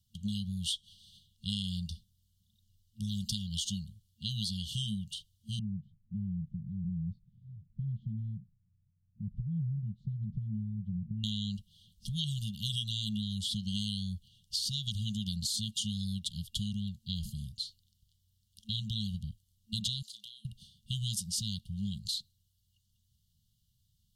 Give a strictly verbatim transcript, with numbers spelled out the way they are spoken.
the Bravos, and Brian Thomas Junior It was a huge, huge run for Air Mass. Finishing up with three hundred seventeen yards on the ground, three hundred eighty-nine yards through the air, seven hundred six yards of total offense. Unbelievable. And Jackson Dart, he wasn't sacked once.